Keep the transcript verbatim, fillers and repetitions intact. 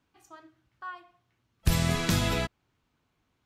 Next one. Bye.